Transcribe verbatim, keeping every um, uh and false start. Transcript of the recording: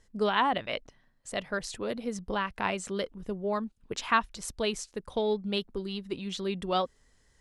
"Glad of it," said Hurstwood, his black eyes lit with a warmth which half displaced the cold make-believe that usually dwelt